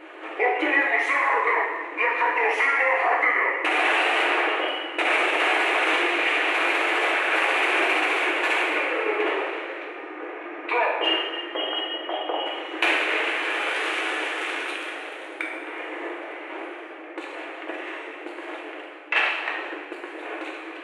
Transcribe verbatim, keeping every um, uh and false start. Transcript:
الطرق مساعدة لتفاصيل حدنا.